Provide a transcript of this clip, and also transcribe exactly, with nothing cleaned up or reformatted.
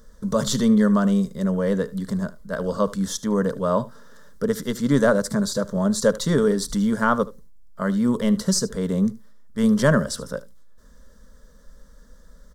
budgeting your money in a way that you can that will help you steward it well. But if, if you do that, that's kind of step one. Step two is, do you have a are you anticipating being generous with it?